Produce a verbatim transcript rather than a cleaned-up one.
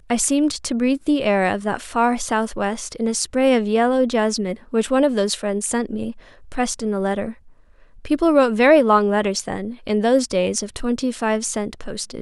I seemed to breathe the air of that far southwest in a spray of yellow jasmine which one of those friends sent me, pressed in a letter. People wrote very long letters then, in those days of twenty-five cent postage.